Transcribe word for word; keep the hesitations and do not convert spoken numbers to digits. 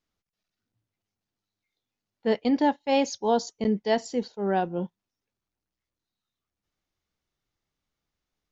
The interface was indecipherable.